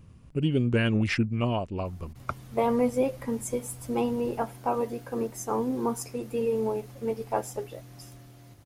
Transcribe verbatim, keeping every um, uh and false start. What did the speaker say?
But even then, we should not love them. Their music consists mainly of parody comic songs, mostly dealing with medical subjects.